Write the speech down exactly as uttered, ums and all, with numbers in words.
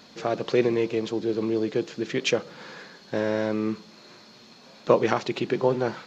If I'd have played in the games, will do them really good for the future. Um, but we have to keep it going now.